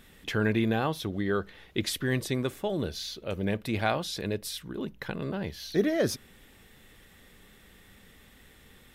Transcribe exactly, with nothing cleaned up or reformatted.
eternity now, so we are experiencing the fullness of an empty house, and it's really kind of nice. It is.